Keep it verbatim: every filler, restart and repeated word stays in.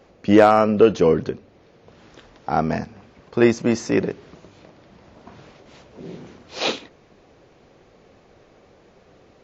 beyond the Jordan. Amen. Please be seated.